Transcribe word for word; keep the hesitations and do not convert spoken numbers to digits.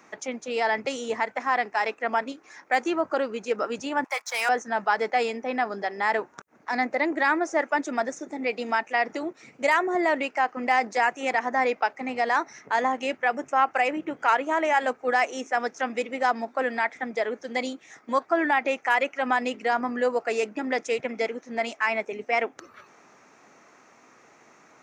పరిచయం చేయాలంటే ఈ హరితహారం కార్యక్రమాన్ని ప్రతి ఒక్కరూ విజయ విజయవంతం చేయవలసిన బాధ్యత ఎంతైనా ఉందన్నారు. అనంతరం గ్రామ సర్పంచ్ మధుసూదన్ రెడ్డి మాట్లాడుతూ గ్రామాల్లోనే కాకుండా జాతీయ రహదారి పక్కనే గల అలాగే ప్రభుత్వ ప్రైవేటు కార్యాలయాల్లో కూడా ఈ సంవత్సరం విరివిగా మొక్కలు నాటడం జరుగుతుందని, మొక్కలు నాటే కార్యక్రమాన్ని గ్రామంలో ఒక యజ్ఞంలో చేయటం జరుగుతుందని ఆయన తెలిపారు.